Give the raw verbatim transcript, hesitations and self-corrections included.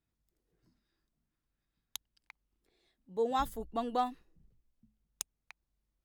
Bowafu gbongbong.